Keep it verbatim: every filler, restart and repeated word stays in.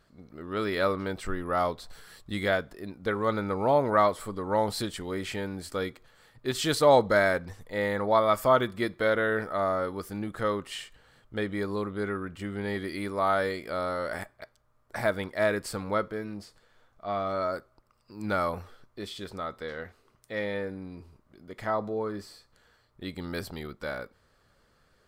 really elementary routes. You got they're running the wrong routes for the wrong situations. Like, it's just all bad. And while I thought it'd get better uh, with a new coach, maybe a little bit of rejuvenated Eli, uh, having added some weapons, uh, no, it's just not there. And the Cowboys, you can miss me with that.